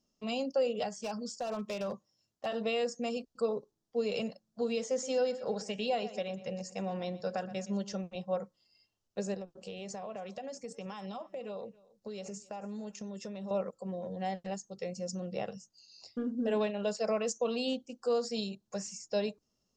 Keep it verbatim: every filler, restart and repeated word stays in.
momento y así ajustaron, pero tal vez México hubiese sido o sería diferente en este momento, tal vez mucho mejor pues de lo que es ahora. Ahorita no es que esté mal, ¿no? Pero pudiese estar mucho, mucho mejor como una de las potencias mundiales. Uh-huh. Pero bueno, los errores políticos y pues históricos